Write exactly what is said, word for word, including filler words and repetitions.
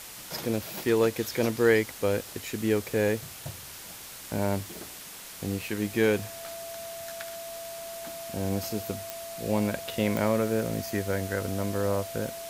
It's gonna feel like it's gonna break, but it should be okay, um, and you should be good. And this is the one that came out of it. Let me see if I can grab a number off it.